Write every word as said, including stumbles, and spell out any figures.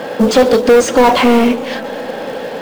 ចេះទទួលស្គាល់ថា